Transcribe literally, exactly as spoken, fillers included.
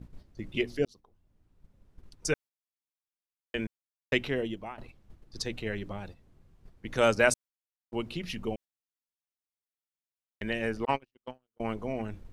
to get physical, to and take care of your body, to take care of your body, because that's what keeps you going. And as long as you're going, going, going,